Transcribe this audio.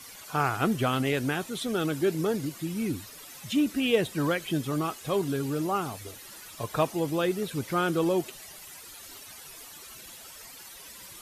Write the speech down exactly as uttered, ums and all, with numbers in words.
Hi, I'm John Ed Matheson, and a good Monday to you. G P S directions are not totally reliable. A couple of ladies were trying to locate